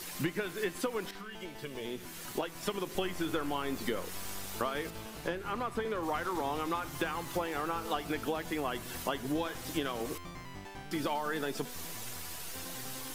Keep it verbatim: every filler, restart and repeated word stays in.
because it's so intriguing to me, like some of the places their minds go, right? And I'm not saying they're right or wrong. I'm not downplaying. I'm not like neglecting like like what, you know, these are anything. So